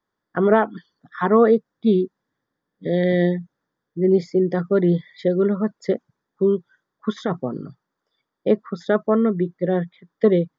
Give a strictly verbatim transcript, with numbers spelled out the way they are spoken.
আমরা আরও একটি জিনিস চিন্তা করি, সেগুলো হচ্ছে খুচরা পণ্য। এই খুচরা পণ্য বিক্রয়ের ক্ষেত্রে